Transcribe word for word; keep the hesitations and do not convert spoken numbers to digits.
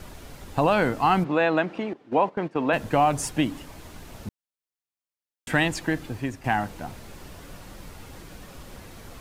Hello, I'm Blair Lemke. Welcome to Let God Speak, a transcript of his character.